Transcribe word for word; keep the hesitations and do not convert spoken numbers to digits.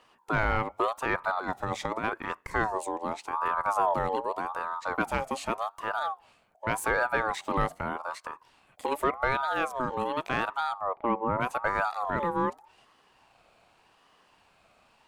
درباره لاپا شدن این که حضور داشته نمیده زندانی بودن در اونجا به تحت شدیدترین مسائل و مشکلات قرار داشته. کلیفورد برنی از مؤمنین غیر معمول با مهارت به عمل آورد